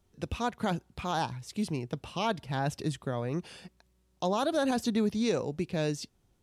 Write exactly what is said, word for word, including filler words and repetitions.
the podcast, po- excuse me, the podcast is growing. A lot of that has to do with you because